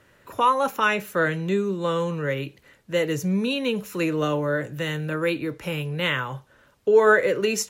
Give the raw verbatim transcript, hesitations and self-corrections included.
qualify for a new loan rate that is meaningfully lower than the rate you're paying now, or at least